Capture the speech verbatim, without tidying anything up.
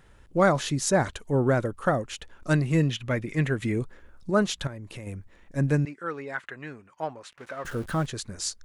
While she sat, or rather crouched, unhinged by the interview, lunchtime came, and then the early afternoon, almost without her consciousness.